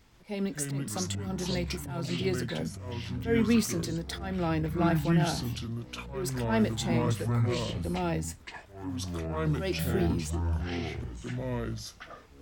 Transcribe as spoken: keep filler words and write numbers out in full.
became extinct some two hundred eighty thousand years ago, very recent in the timeline of life on Earth. It was climate change that caused their demise. The Great Freeze.